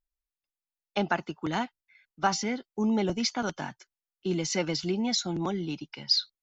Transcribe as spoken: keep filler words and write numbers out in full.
En particular, va ser un melodista dotat, i les seves línies són molt líriques.